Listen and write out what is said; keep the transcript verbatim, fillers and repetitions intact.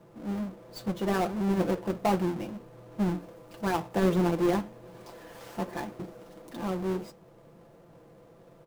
Mm, switch it out and it would quit bugging me. Hmm. Well, there's an idea. Okay. I'll be